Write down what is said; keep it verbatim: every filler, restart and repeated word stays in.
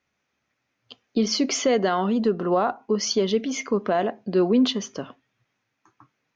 Il succède à Henri de Blois au siège épiscopal de Winchester.